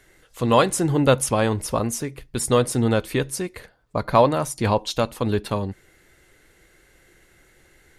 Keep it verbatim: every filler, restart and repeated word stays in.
Von neunzehnhundertzweiundzwanzig bis neunzehnhundertvierzig war Kaunas die Hauptstadt von Litauen.